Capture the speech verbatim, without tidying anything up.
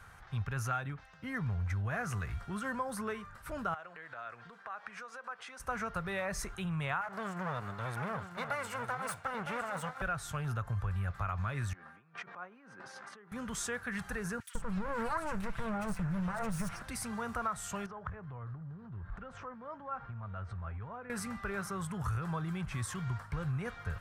Empresário e irmão de Wesley, os irmãos Lay fundaram e herdaram do Papi José Batista J B S em meados do ano dois mil e desde então expandiram as operações da companhia para mais de vinte países, servindo cerca de trezentos milhões de clientes de mais de cento e cinquenta nações ao redor do mundo, transformando-a em uma das maiores empresas do ramo alimentício do planeta.